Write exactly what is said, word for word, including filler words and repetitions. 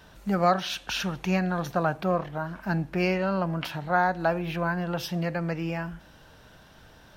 Llavors sortien els de la torre, en Pere, la Montserrat, l'avi Joan i la senyora Maria.